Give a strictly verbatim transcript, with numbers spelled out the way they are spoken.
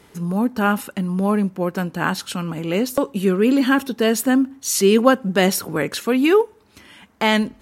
more tough and more important tasks on my list. So you really have to test them, see what best works for you, and